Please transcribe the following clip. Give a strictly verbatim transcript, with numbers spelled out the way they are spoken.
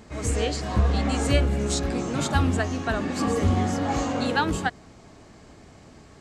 Vocês e dizer-vos que nós estamos aqui para o vosso serviço e vamos fazer